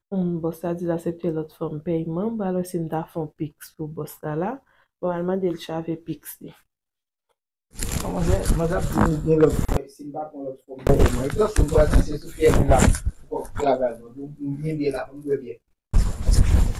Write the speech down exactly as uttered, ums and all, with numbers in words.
On boss a dit d'accepter l'autre forme paiement. Bah alors si m'ta font Pix pour boss là, normalement il chave Pix. Comment ça? Moi ça pour l'autre si m'ta pour l'autre forme paiement. Et ça on doit c'est sous fier là. Bon, là on bien bien là, on veut bien.